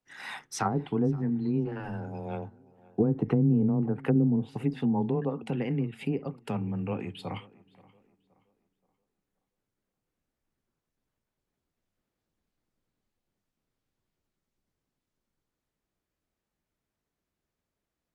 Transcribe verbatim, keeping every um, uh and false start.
ساعات ولازم لينا وقت تاني نقعد نتكلم ونستفيض في الموضوع ده أكتر، لأن في أكتر من رأي بصراحة.